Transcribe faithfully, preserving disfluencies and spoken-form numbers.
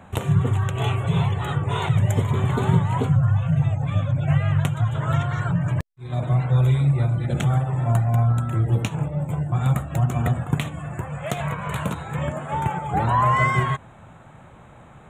Di lapang voli yang di depan mohon duduk. Maaf, mohon maaf.